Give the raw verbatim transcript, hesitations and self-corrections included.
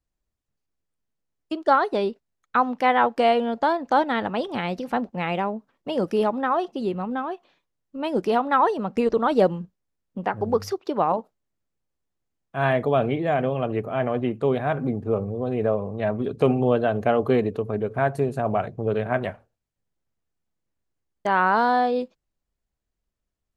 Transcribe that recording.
Kiếm cớ gì? Ông karaoke tới tới nay là mấy ngày chứ không phải một ngày đâu. Mấy người kia không nói cái gì mà không nói. Mấy người kia không nói gì mà kêu tôi nói giùm. Người ta cũng Ừ. bức xúc chứ bộ. Ai có bà nghĩ ra đúng không, làm gì có ai nói gì, tôi hát bình thường không có gì đâu, nhà ví dụ tôi mua dàn karaoke thì tôi phải được hát chứ, sao bà lại không cho tôi hát nhỉ? Trời ơi,